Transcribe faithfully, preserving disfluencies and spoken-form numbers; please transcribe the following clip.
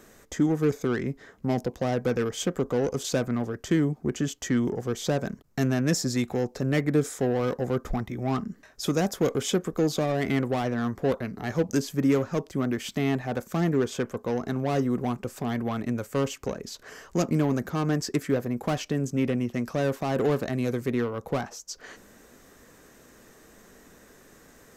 two over three, multiplied by the reciprocal of seven over two, which is two over seven. And then this is equal to negative four over twenty-one. So that's what reciprocals are and why they're important. I hope this video helped you understand how to find a reciprocal and why you would want to find one in the first place. Let me know in the comments if you have any questions, need anything clarified, or have any other video requests.